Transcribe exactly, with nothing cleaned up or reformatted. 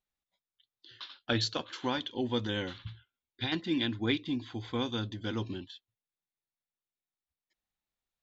I stopped right over there, panting and waiting for further development.